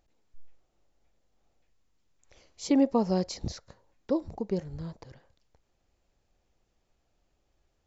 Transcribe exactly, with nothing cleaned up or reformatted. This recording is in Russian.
семипалатинск дом губернатора